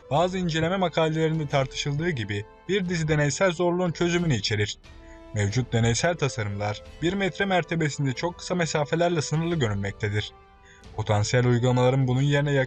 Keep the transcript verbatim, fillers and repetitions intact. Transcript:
bazı inceleme makalelerinde tartışıldığı gibi bir dizi deneysel zorluğun çözümünü içerir. Mevcut deneysel tasarımlar bir metre mertebesinde çok kısa mesafelerle sınırlı görünmektedir. Potansiyel uygulamaların bunun yerine